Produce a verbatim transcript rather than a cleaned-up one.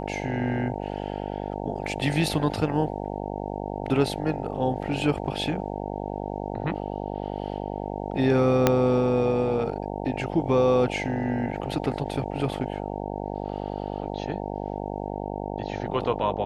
tu, bon, tu divises ton entraînement de la semaine en plusieurs parties. Mhm. Et, euh, et du coup, bah, tu, comme ça, t'as le temps de faire plusieurs trucs. Ok. Et tu fais quoi toi par rapport